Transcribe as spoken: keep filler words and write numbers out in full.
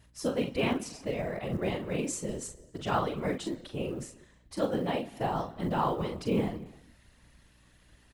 So they danced there and ran races, the jolly merchant kings, till the night fell and all went in.